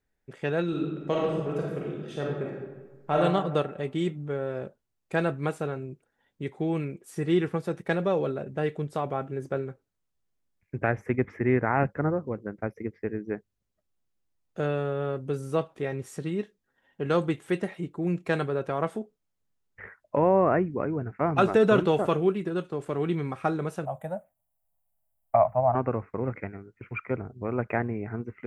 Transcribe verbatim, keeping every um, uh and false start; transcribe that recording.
من خلال برضه خبرتك في الخشب وكده، هل انا اقدر اجيب آه، كنب مثلا يكون سرير في نفس الوقت كنبه، ولا ده هيكون صعب بالنسبه لنا؟ انت عايز تجيب سرير على الكنبه ولا انت عايز تجيب سرير ازاي؟ أه بالظبط، يعني السرير اللي هو بيتفتح يكون كنبه، ده تعرفه؟ اه ايوه ايوه انا هل فاهمك. طب تقدر انت توفره لي تقدر توفره لي من محل مثلا او كده؟ اه طبعا اقدر اوفره لك، يعني مفيش مشكله، بقول لك يعني هانز